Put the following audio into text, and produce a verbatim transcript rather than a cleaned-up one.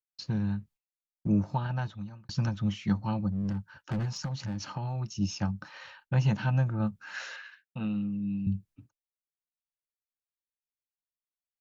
是五花那种，要么是那种雪花纹的，反正烧起来超级香，而且它那个，嗯，